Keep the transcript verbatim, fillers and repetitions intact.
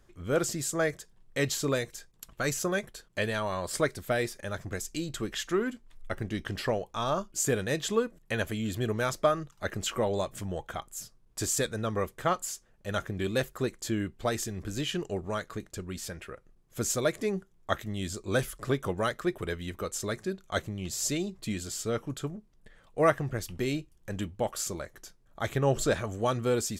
vertice select, edge select, face select, and now I'll select a face and I can press E to extrude. I can do Control R, set an edge loop, and if I use middle mouse button, I can scroll up for more cuts. To set the number of cuts, and I can do left click to place in position or right click to recenter it. For selecting, I can use left click or right click, whatever you've got selected. I can use C to use a circle tool, or I can press B and do box select. I can also have one vertex